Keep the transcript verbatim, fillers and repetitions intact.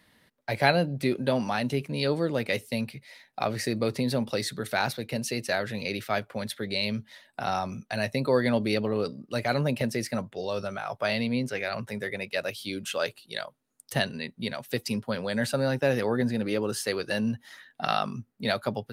I kinda do don't mind taking the over, like, I think, obviously, both teams don't play super fast, but Kent State's averaging eighty-five points per game, um, and I think Oregon will be able to like, I don't think Kent State's gonna blow them out by any means, like, I don't think they're gonna get a huge, like, you know, ten, you know, fifteen-point win or something like that. I think Oregon's gonna be able to stay within, um, you know, a couple